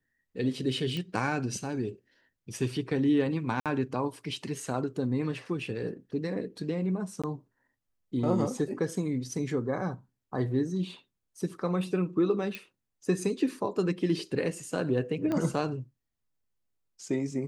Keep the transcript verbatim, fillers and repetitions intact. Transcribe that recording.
Ele te deixa agitado, sabe? Você fica ali animado e tal, fica estressado também, mas, poxa, é- tudo é, tudo é animação. E Aham, você sim. fica sem, sem jogar, às vezes você fica mais tranquilo, mas você sente falta daquele estresse, sabe? É até engraçado. Sim, sim.